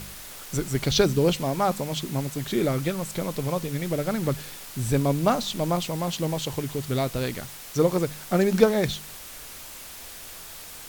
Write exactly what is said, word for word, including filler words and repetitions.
זה, זה קשה, זה דורש מאמץ, ממש מאמץ רגשי, לארגן מסקנות, תובנות, עניינים, בלגנים, אבל זה ממש, ממש, ממש לא מה שיכול לקרות בלהט הרגע. זה לא כזה, אני מתגרש.